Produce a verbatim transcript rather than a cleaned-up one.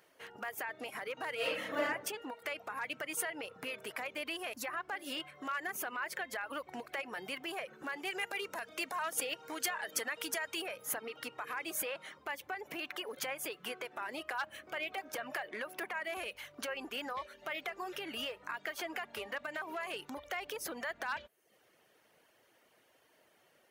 बरसात में हरे भरे आरक्षित मुक्ताई पहाड़ी परिसर में भीड़ दिखाई दे रही है। यहाँ पर ही मानव समाज का जागरूक मुक्ताई मंदिर भी है। मंदिर में बड़ी भक्ति भाव से पूजा अर्चना की जाती है। समीप की पहाड़ी से पचपन फीट की ऊंचाई से गिरते पानी का पर्यटक जमकर लुत्फ उठा रहे हैं, जो इन दिनों पर्यटकों के लिए आकर्षण का केंद्र बना हुआ है। मुक्ताई की सुंदरता